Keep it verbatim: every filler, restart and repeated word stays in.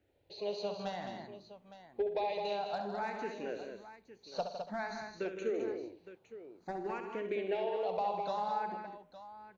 of man, who by their unrighteousness suppress the truth. For what can be known about God